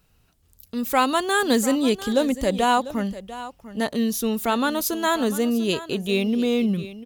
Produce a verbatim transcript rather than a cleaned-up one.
Mframa na anodzen yɛ kilometer duakron, na nsu mframa no so na anodzen yɛ aduonum enum.